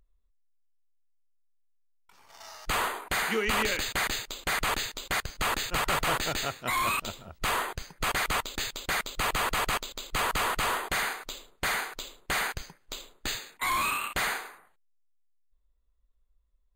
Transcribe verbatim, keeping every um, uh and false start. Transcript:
You idiot!